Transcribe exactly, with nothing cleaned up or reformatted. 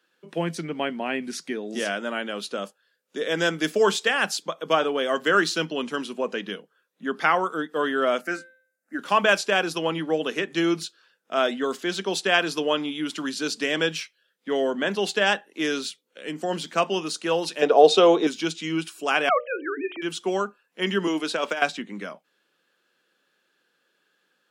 points into my mind skills. Yeah, and then I know stuff. And then the four stats, by the way, are very simple in terms of what they do. Your power or, or your uh, phys- your combat stat is the one you roll to hit dudes. Uh, your physical stat is the one you use to resist damage. Your mental stat is informs a couple of the skills and also is just used flat out your initiative score. And your move is how fast you can go.